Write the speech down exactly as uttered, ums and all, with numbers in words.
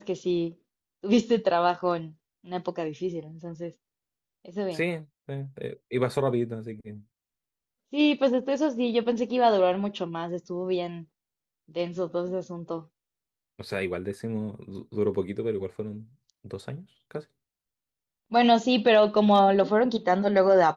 que sí tuviste trabajo en una época difícil, entonces, eso bien. Sí, sí, eh, y pasó rapidito, así que Sí, pues hasta eso sí, yo pensé que iba a durar mucho más, estuvo bien denso todo ese asunto. o sea, igual decimos, du- duró poquito, pero igual fueron dos años casi. Bueno, sí, pero como lo fueron quitando luego de a